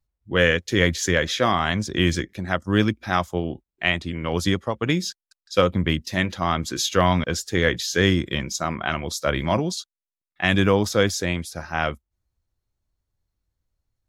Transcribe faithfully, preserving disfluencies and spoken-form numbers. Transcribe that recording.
where T H C A shines is it can have really powerful anti-nausea properties. So it can be ten times as strong as T H C in some animal study models. And it also seems to have